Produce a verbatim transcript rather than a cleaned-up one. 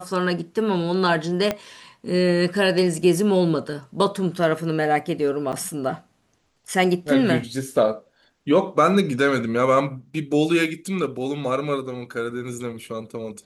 taraflarına gittim ama onun haricinde e, Karadeniz gezim olmadı. Batum tarafını merak ediyorum aslında. Sen gittin Yani mi? Gürcistan. Yok ben de gidemedim ya. Ben bir Bolu'ya gittim de Bolu Marmara'da mı Karadeniz'de mi şu an tam hatırlamıyorum.